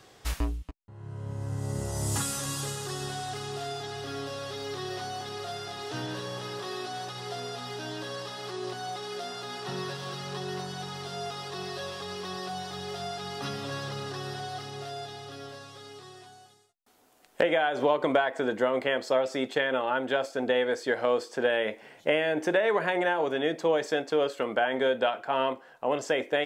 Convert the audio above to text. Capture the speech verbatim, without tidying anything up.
Hey guys, welcome back to the Drone Camps R C channel. I'm Justin Davis, your host today. And today we're hanging out with a new toy sent to us from Banggood dot com. I want to say thank